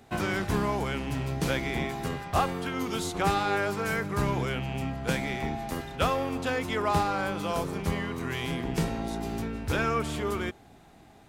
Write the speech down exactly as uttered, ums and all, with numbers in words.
They're growing, Peggy, up to the sky. They're growing, Peggy. Don't take your eyes off the new dreams. They'll surely